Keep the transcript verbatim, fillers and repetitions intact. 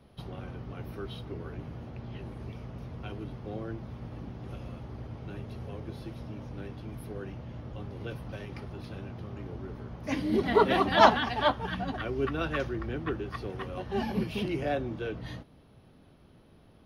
Slide of my first story. I was born uh, August sixteenth, nineteen forty, on the left bank of the San Antonio River. And I would not have remembered it so well if she hadn't uh,